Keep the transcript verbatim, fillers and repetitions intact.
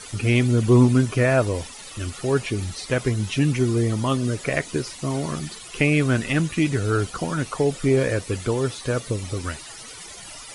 came the Boom and Cavil, and Fortune, stepping gingerly among the cactus thorns, came and emptied her cornucopia at the doorstep of the ring.